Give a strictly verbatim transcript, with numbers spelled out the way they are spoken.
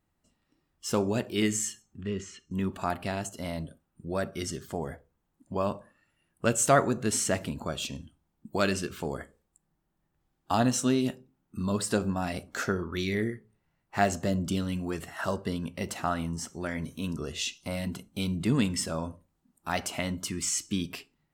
So what is this new podcast and what is it for? Well, let's start with the second question. What is it for? Honestly, most of my career has been dealing with helping Italians learn English. And in doing so, I tend to speak